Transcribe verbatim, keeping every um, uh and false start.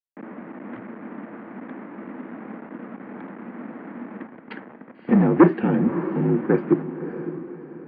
And now this time, when we press the